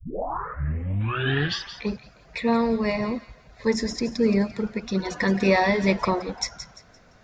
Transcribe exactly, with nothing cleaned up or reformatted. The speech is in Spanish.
El Cromwell fue sustituido por pequeñas cantidades de Comet.